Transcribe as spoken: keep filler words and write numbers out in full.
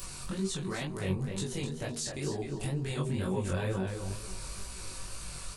But it's a grand thing to think that skill can be of no avail.